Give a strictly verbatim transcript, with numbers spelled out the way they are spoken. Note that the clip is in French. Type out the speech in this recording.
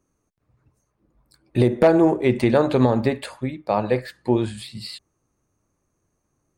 Les panneaux étaient lentement détruits par l'exposition.